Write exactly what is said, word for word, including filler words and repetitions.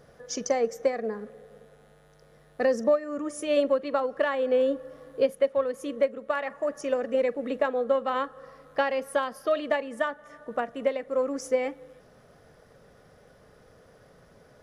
și cea externă. Războiul Rusiei împotriva Ucrainei este folosit de gruparea hoților din Republica Moldova, care s-a solidarizat cu partidele proruse